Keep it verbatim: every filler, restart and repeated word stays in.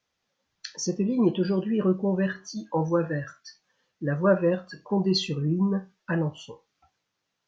Cette ligne est aujourd'hui reconvertie en voie verte, la voie verte Condé-sur-Huisne - Alençon.